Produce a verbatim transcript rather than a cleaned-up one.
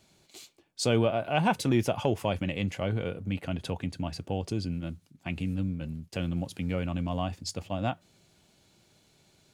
So uh, I have to lose that whole five-minute intro of me kind of talking to my supporters and uh, thanking them and telling them what's been going on in my life and stuff like that.